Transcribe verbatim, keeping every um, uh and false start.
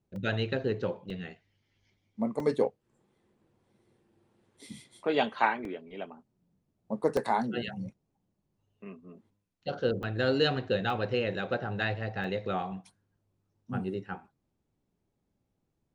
ตอนนี้ก็คือจบยังไงมันก็ไม่จบก็ยังค้างอยู่อย่างนี้แหละมั้งมันก็จะค้างอยู่อย่างนี้อืมก็คือมันแล้วเรื่องมันเกิดนอกประเทศแล้วก็ทำได้แค่การเรียกร้องความยุติธรรม